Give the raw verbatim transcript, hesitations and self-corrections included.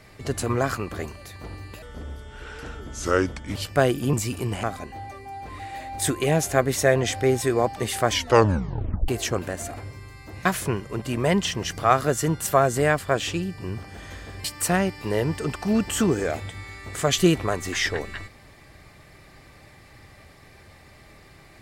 Bitte zum Lachen bringt. Seit ich bei ihm sie in Herren. Zuerst habe ich seine Späße überhaupt nicht verstanden. Geht schon besser. Affen und die Menschensprache sind zwar sehr verschieden, sich Zeit nimmt und gut zuhört, versteht man sich schon.